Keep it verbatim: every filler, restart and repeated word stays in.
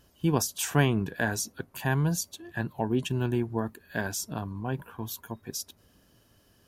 He was trained as a chemist and originally worked as a microscopist.